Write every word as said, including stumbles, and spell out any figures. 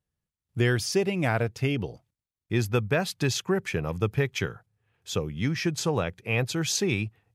They're sitting at a table is the best description of the picture, so you should select answer C